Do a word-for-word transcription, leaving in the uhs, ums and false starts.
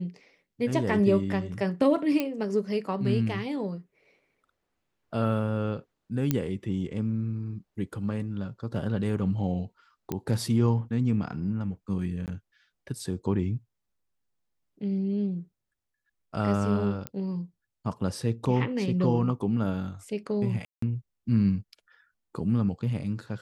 Nên Nếu chắc vậy càng nhiều thì càng càng tốt ấy, mặc dù thấy có mấy ừm, cái rồi. ờ, nếu vậy thì em recommend là có thể là đeo đồng hồ của Casio nếu như mà ảnh là một người ờ, thích sự cổ điển. Ừ, Casio, Ờ, ừ. hoặc là Cái Seiko, hãng này Seiko nổi, nó cũng là Seiko. cái hãng ừm, cũng là một cái hãng khá